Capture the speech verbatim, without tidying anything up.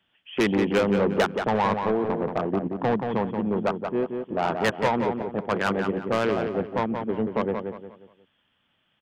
Chez les jeunes garçons, entre autres, on va parler des conditions de vie de nos artistes, la réforme de certains programmes agricoles, la réforme du régime forestier.